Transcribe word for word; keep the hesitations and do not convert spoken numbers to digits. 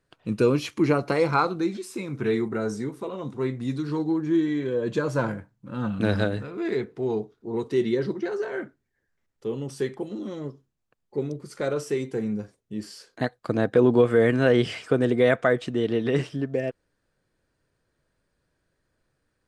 Então, tipo, já tá errado desde sempre. Aí o Brasil falando, proibido o jogo de, de azar. Ah, Aham. nada a ver. Pô, loteria é jogo de azar. Então, eu não sei como, como que os caras aceitam ainda isso. É, quando é pelo governo, aí quando ele ganha a parte dele, ele libera.